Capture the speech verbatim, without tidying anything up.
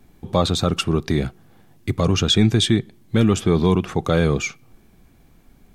Πάσα Σάρξ Βρωτεία. Η παρούσα σύνθεση μέλος Θεοδόρου του Φωκαέως.